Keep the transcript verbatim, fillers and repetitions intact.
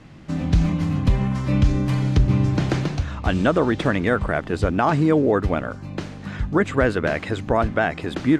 Another returning aircraft is a Nahi Award winner. Rich Rezabek has brought back his beautiful